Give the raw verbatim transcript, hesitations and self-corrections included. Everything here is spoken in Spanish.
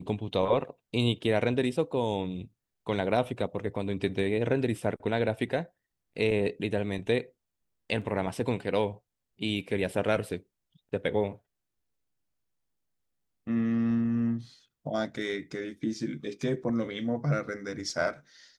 computador y ni siquiera renderizo con, con la gráfica, porque cuando intenté renderizar con la gráfica, eh, literalmente el programa se congeló y quería cerrarse, se pegó. Mm, joa, qué, qué difícil. Es que por lo mismo para renderizar